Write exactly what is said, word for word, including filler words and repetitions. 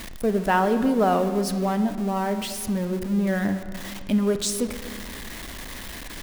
For the valley below was one large smooth mirror, in which